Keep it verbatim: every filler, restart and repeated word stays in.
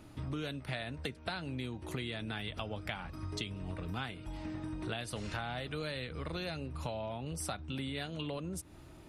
เบือนแผนติดตั้งนิวเคลียร์ในอวกาศจริงหรือไม่และส่งท้ายด้วยเรื่องของสัตว์เลี้ยงล้น